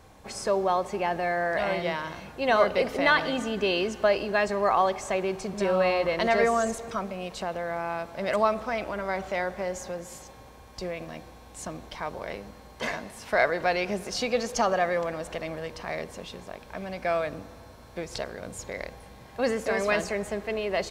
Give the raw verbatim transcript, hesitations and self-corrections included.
so well together. Oh, and yeah. you know, it's family. Not easy days, but you guys were all excited to do no. it. And, and just everyone's pumping each other up. I mean, at one point, one of our therapists was doing like some cowboy dance for everybody because she could just tell that everyone was getting really tired. So she was like, I'm going to go and boost everyone's spirit. Was this during Western Symphony that she